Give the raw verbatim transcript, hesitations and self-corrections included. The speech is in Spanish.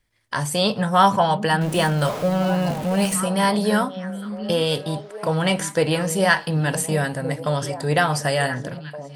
Así nos vamos como planteando un, un escenario eh, y como una experiencia inmersiva, ¿entendés? Como si estuviéramos ahí adentro.